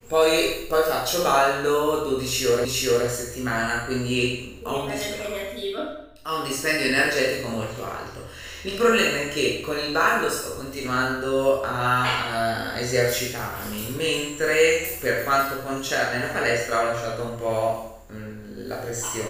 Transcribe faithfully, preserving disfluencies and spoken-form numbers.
Poi, poi faccio ballo dodici ore, dodici ore a settimana, quindi ho un, dispendio, ho un dispendio energetico molto alto. Il problema è che con il ballo sto continuando a, a esercitarmi, mentre per quanto concerne la palestra ho lasciato un po' mh, la pressione.